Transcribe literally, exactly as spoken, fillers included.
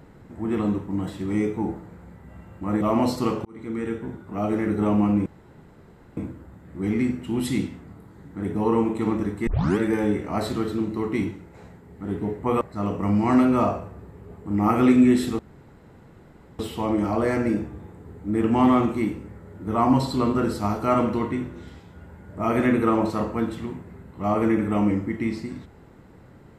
పూజలు అందుకున్న శివయ్యకు మరి గ్రామస్తుల కోరిక మేరకు రాగినేడు గ్రామాన్ని వెళ్ళి చూసి మరి గౌరవ ముఖ్యమంత్రి కేసీఆర్ గారి ఆశీర్వచనంతో మరి గొప్పగా చాలా బ్రహ్మాండంగా నాగలింగేశ్వర స్వామి ఆలయాన్ని నిర్మాణానికి గ్రామస్తులందరి సహకారంతో రాగినేడు గ్రామ సర్పంచ్లు, రాగినేడు గ్రామ ఎంపీటీసీ,